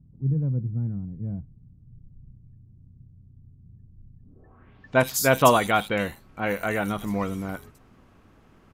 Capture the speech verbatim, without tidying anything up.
We did have a designer on it, yeah. That's that's all I got there. I, I got nothing more than that.